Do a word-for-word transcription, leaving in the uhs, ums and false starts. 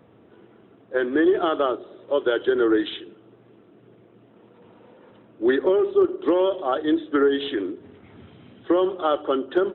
and many others of their generation. We also draw our inspiration from our contemporary